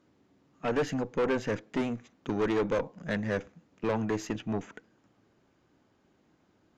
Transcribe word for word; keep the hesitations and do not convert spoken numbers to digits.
Other Singaporeans have things to worry about and have long days since moved.